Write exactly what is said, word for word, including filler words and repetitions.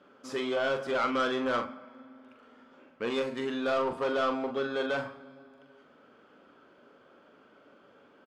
سيئات أعمالنا من يهده الله فلا مضل له